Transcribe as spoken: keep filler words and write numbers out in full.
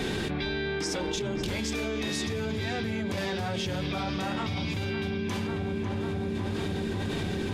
Such a gangster, you still hear me when I shut my mouth.